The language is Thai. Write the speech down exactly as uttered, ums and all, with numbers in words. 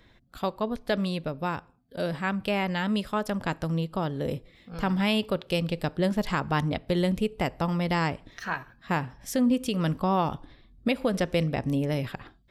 เขาก็จะมีแบบว่าเออห้ามแก้นะมีข้อจำกัดตรงนี้ก่อนเลยทำให้กฎเกณฑ์เกี่ยวกับเรื่องสถาบันเนี่ยเป็นเรื่องที่แตะต้องไม่ได้ค่ะค่ะซึ่งที่จริงมันก็ไม่ควรจะเป็นแบบนี้เลยค่ะ